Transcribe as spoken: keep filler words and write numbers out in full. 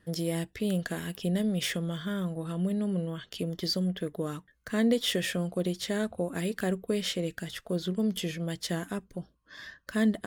k'erangi ya pinka akaine amaisho mahango hamwe n'omunwa kimukize omutwe gwako kandi ekishoshonkore kyako ahi karikweshereka kikozirwe omu kijuma kya apple kandi